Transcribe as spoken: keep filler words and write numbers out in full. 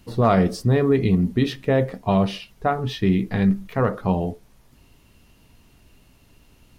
flights, namely in Bishkek, Osh, Tamshi and Karakol.